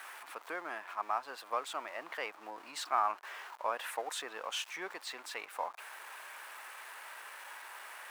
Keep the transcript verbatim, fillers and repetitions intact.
fordømme Hamas' voldsomme angreb mod Israel og at fortsætte og styrke tiltag for